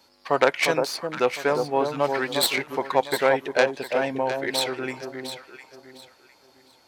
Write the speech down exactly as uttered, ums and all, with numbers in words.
Productions. The film was not registered for copyright at the time of its release.